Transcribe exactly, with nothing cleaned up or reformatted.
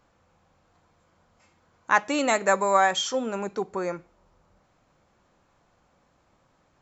а ты иногда бываешь шумным и тупым